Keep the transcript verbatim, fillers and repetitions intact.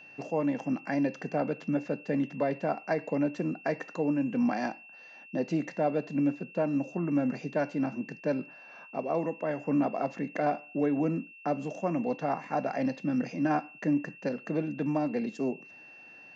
ዝኾነ ይኹን ዓይነት ክታበት መፈተኒት ባይታ ኣይኮነትን ኣይክትከውንን ድማ እያ ነቲ ክታበት ንምፍታን ንኩሉ መምርሒታት ኢና ክንክተል ኣብ ኣውሮጳ ይኹን ኣብ ኣፍሪቃ ወይ እውን ኣብ ዝኾነ ቦታ ሓደ ዓይነት መምርሒና ክንክተል ክብል ድማ ገሊጹ